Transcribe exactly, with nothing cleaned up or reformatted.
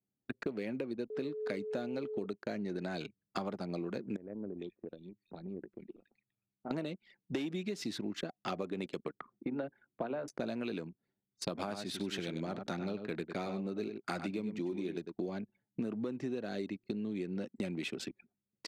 ക്ക് വേണ്ട വിധത്തിൽ കൈത്താങ്ങൽ കൊടുക്കാഞ്ഞതിനാൽ അവർ തങ്ങളുടെ നിലങ്ങളിലേക്ക് ഇറങ്ങി പണിയെടുക്കേണ്ടി വന്നു. അങ്ങനെ ദൈവിക ശുശ്രൂഷ അവഗണിക്കപ്പെട്ടു. ഇന്ന് പല സ്ഥലങ്ങളിലും സഭാ ശുശ്രൂഷകന്മാർ തങ്ങൾക്കെടുക്കാവുന്നതിൽ അധികം ജോലി എടുക്കുവാൻ നിർബന്ധിതരായിരിക്കുന്നു എന്ന് ഞാൻ വിശ്വസിക്കുന്നു.